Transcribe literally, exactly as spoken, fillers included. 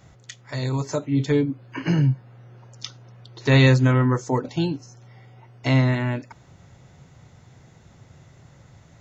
Hey, what's up YouTube? Today is November fourteenth, and